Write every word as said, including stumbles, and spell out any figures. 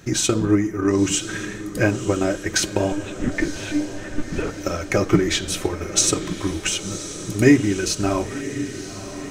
summary rows, and when I expand, you can see the uh, calculations for the subgroups. Maybe let's now